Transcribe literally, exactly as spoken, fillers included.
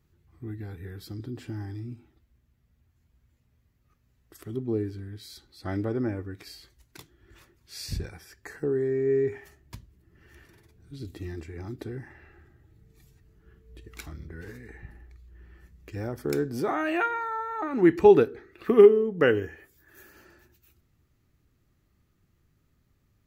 What we got here? Something shiny for the Blazers, signed by the Mavericks. Seth Curry. There's a DeAndre Hunter. DeAndre Gafford. Zion! We pulled it. Woohoo, baby.